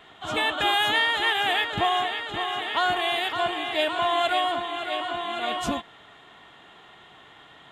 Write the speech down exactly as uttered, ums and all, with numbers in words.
के बैठो अरे गम के मारो न छुप